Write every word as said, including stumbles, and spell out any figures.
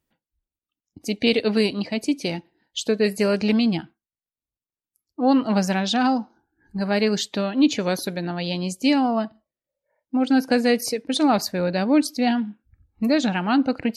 Теперь вы не хотите что-то сделать для меня?» Он возражал, говорил, что ничего особенного я не сделала, можно сказать, пожелав своего удовольствия, даже роман покрутил